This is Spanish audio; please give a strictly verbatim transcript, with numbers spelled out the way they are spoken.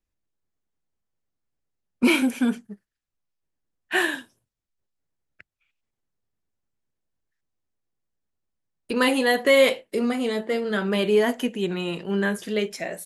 Imagínate, imagínate una Mérida que tiene unas flechas